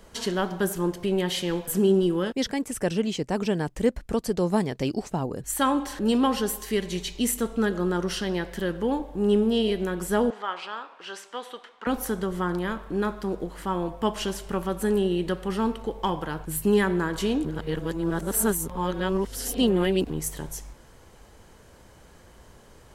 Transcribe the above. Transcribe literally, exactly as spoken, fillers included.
lat bez wątpienia się zmieniły. Mieszkańcy skarżyli się także na tryb procedowania tej uchwały. Sąd nie może stwierdzić istotnego naruszenia trybu, niemniej jednak zauważa, że sposób procedowania nad tą uchwałą poprzez wprowadzenie jej do porządku obrad z dnia na dzień dla organów administracji.